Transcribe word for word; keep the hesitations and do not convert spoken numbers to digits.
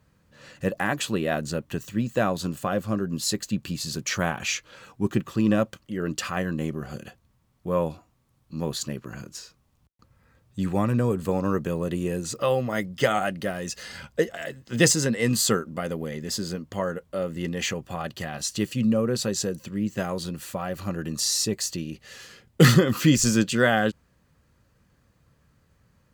It actually adds up to three thousand five hundred sixty pieces of trash, which could clean up your entire neighborhood. Well, most neighborhoods. You want to know what vulnerability is? Oh my God, guys. I, I, this is an insert, by the way. This isn't part of the initial podcast. If you notice, I said three thousand five hundred sixty pieces of trash.